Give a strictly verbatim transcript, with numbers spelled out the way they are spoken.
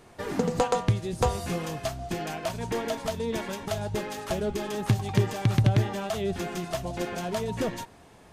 Ya le pide sexo, que la agarre por el pelo y la maltrato, pero que le enseñe que ya no sabe nada de eso. Si me pongo travieso